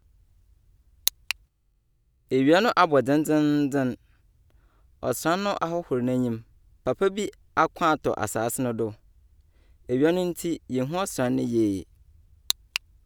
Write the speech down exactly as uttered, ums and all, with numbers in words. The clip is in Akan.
Ewia no abɔ dzendzendzen. Ɔsran no ahorow n'enyim. Papa bi ako atɔ asase no do. Ewia no nti, yenhu ɔsran no yie.